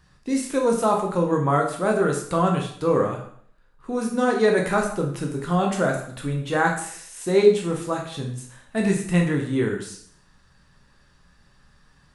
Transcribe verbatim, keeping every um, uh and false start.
These philosophical remarks rather astonished Dora, who was not yet accustomed to the contrast between Jack's sage reflections and his tender years.